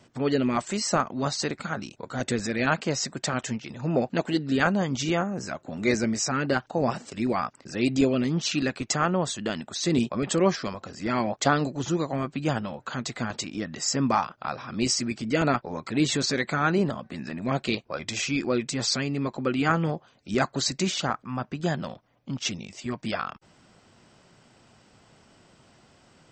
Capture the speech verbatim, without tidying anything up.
pamoja na maafisa wa serikali wakati wa ziara yake ya siku tatu nchini humo na kujadiliana njia za kuongeza misaada kwa waathiriwa. Zaidi ya wananchi laki tano wa Sudani Kusini wametoroshwa makazi yao tangu kuzuka kwa mapigano katikati ya Desemba. Alhamisi wiki jana, wawakilishi wa serikali na wapinzani wake walitia saini makubaliano ya kusitisha mapigano nchini Ethiopia.